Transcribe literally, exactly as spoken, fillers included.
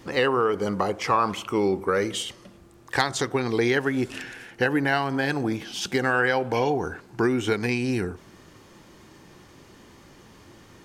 error than by charm school grace. Consequently, every every now and then we skin our elbow or bruise a knee or